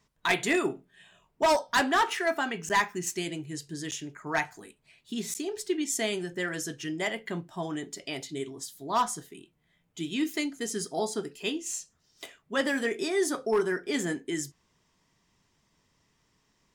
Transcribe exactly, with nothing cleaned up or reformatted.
I do. Well, I'm not sure if I'm exactly stating his position correctly. He seems to be saying that there is a genetic component to antinatalist philosophy. Do you think this is also the case? Whether there is or there isn't is